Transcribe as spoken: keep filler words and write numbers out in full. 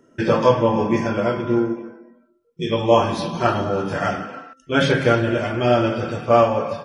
يتقرب بها العبد إلى الله سبحانه وتعالى. لا شك أن الأعمال تتفاوت